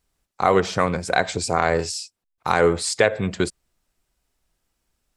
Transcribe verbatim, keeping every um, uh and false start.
I was shown this exercise. I stepped into a